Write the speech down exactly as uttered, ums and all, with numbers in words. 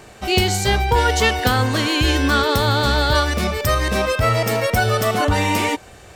І шепоче калина.